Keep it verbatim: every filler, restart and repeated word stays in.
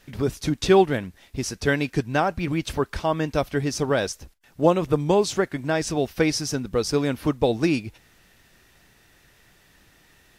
with two children. His attorney could not be reached for comment after his arrest. One of the most recognizable faces in the Brazilian Football League,